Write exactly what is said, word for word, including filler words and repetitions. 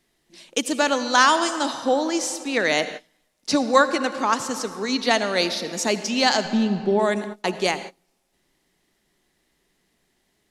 It's about allowing the Holy Spirit to work in the process of regeneration, this idea of being born again.